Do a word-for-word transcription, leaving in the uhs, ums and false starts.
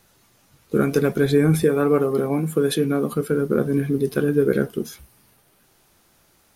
Durante la presidencia de Álvaro Obregón fue designado jefe de operaciones militares de Veracruz.